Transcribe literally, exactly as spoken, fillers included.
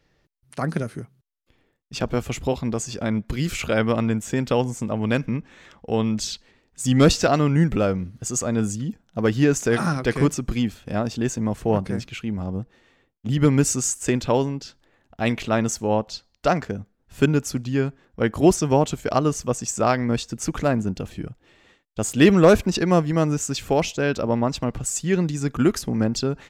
Danke dafür. Ich habe ja versprochen, dass ich einen Brief schreibe an den zehntausendsten Abonnenten und sie möchte anonym bleiben. Es ist eine Sie, aber hier ist der, ah, okay. der kurze Brief. Ja, ich lese ihn mal vor, okay. den ich geschrieben habe. Liebe Misses zehntausend, ein kleines Wort. Danke. Finde zu dir, weil große Worte für alles, was ich sagen möchte, zu klein sind dafür. Das Leben läuft nicht immer, wie man es sich vorstellt, aber manchmal passieren diese Glücksmomente,